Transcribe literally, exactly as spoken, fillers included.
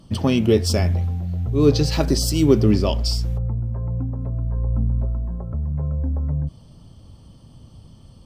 twenty grit sanding. We will just have to see what the results.